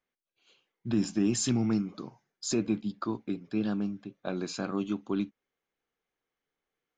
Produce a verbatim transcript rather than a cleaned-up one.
Desde ese momento se dedicó enteramente al desarrollo político.